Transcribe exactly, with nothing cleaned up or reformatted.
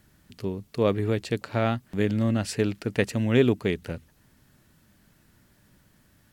तो तो अभिवाचक हा वेल नोन असेल तर त्याच्यामुळे लोक येतात.